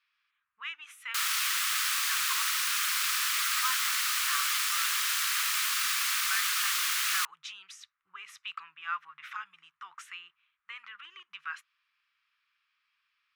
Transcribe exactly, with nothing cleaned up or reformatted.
wey be seven years old na cousin their father na brother. Barrister Lydia Ojims, wey speak on behalf of the family, talk say dem dey really devastated.